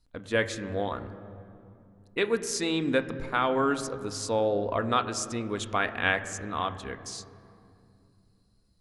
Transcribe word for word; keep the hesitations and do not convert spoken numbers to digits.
Objection one. It would seem that the powers of the soul are not distinguished by acts and objects.